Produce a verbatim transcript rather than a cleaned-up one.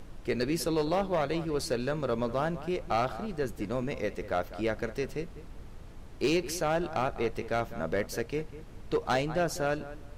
कि नबी सल्लल्लाहु अलैहि वसल्लम रमज़ान के आखिरी दस दिनों में एतिकाफ किया करते थे। एक साल आप एतिकाफ न बैठ सके तो आइंदा साल